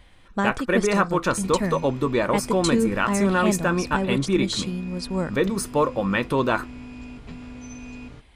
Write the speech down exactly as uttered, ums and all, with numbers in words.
Tak prebieha počas tohto obdobia rozkol medzi racionalistami a empirikmi. Vedú spor o metódach